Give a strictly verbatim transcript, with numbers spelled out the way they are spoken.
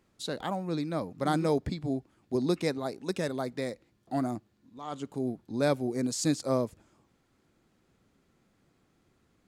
So I don't really know, but mm-hmm. I know people would look at like look at it like that on a logical level in the sense of